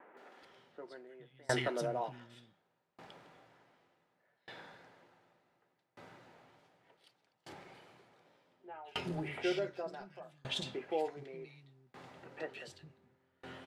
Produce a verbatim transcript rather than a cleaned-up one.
So we're going to sand some of that off. Now, we should have done that first, before we made the piston.